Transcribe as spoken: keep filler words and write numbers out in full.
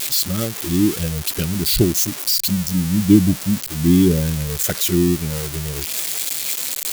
d'investissement et euh, qui permet de chauffer, ce qui diminue de beaucoup les euh, factures euh, d'énergie.